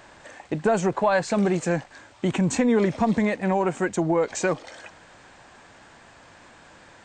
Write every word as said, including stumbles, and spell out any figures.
it does require somebody to be continually pumping it in order for it to work. So